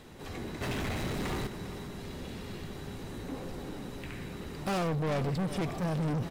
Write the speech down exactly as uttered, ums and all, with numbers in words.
Oh boy, did he kick that in.